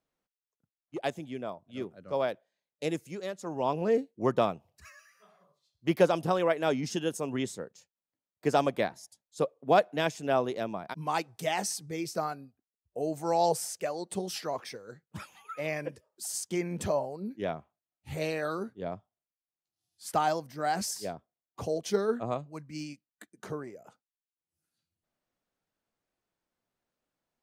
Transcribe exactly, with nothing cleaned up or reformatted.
I think you know. I you. I don't. Go ahead. And if you answer wrongly, we're done. Because I'm telling you right now, you should have done some research. Because I'm a guest. So what nationality am I? My guess, based on overall skeletal structure and skin tone, yeah, hair, yeah, style of dress, yeah, culture, uh-huh. would be Korea.